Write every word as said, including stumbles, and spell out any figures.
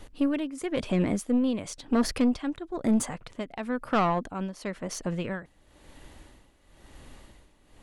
he would exhibit him as the meanest, most contemptible insect that ever crawled on the surface of the earth.